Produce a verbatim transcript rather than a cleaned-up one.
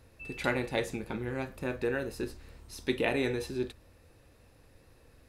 to try to entice him to come here to have dinner. This is spaghetti, and this is a